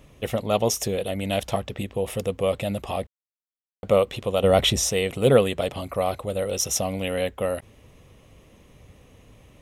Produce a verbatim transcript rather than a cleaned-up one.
different levels to it. I mean, I've talked to people for the book and the podcast about people that are actually saved literally by punk rock, whether it was a song lyric or